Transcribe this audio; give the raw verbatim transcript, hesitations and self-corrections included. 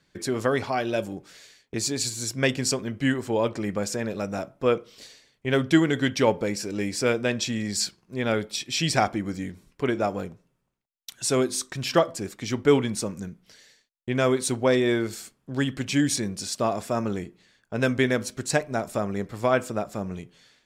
to a very high level. It's just, it's just making something beautiful ugly by saying it like that. But, you know, doing a good job, basically. So then she's, you know, she's happy with you. Put it that way. So it's constructive because you're building something. You know, it's a way of reproducing to start a family and then being able to protect that family and provide for that family.